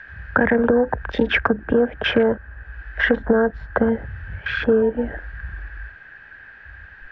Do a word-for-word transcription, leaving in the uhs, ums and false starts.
Королек, птичка певчая, шестнадцатая серия.